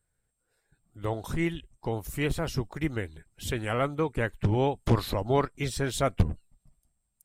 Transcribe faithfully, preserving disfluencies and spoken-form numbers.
Don Gil confiesa su crimen, señalando que actuó por su amor insensato.